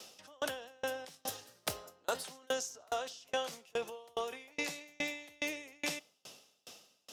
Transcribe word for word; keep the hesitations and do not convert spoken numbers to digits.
کنه، نتونست اشکم که باری